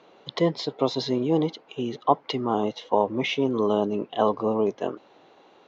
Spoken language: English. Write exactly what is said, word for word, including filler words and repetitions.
A tensor processing unit is optimized for machine learning algorithms.